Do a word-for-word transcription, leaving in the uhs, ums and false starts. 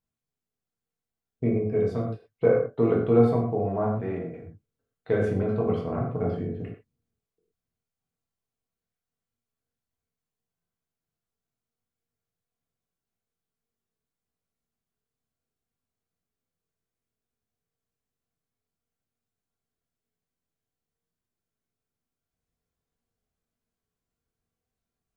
Interesante. O sea, tus lecturas son como más de crecimiento personal, por así decirlo.